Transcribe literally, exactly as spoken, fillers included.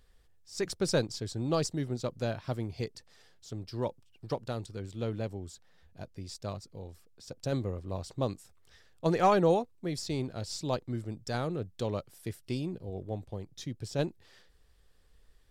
six percent, so some nice movements up there, having hit some drop, drop down to those low levels at the start of September of last month. On the iron ore, we've seen a slight movement down, one dollar fifteen or one point two percent.